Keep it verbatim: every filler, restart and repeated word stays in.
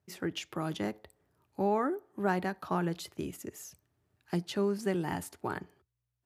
research project or write a college thesis. I chose the last one.